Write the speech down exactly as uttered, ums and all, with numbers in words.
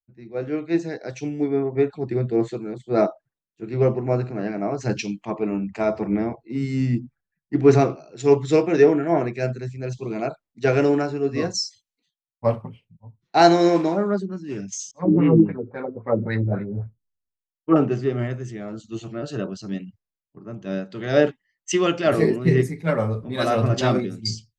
Igual yo creo que se ha hecho un muy buen papel, como te digo, en todos los torneos. O sea, yo creo que igual por más de que no haya ganado, se ha hecho un papel en cada torneo. Y, y pues a- solo, solo perdió uno, ¿no? Aún le quedan tres finales por ganar. Ya ganó una hace unos Dos. días. ¿Cuál fue? No, Ah, no, no, no ganó una hace unos días. no, no, no, Mm. creo que lo que fue el Rey de la Liga. Bueno, antes, imagínate, si ganan los dos torneos, sería pues también importante. A ver, tocaría ver. Sí, igual, Es claro, que, es uno que, es dice que, claro, mira, comparada con la Hace ya veinte Champions.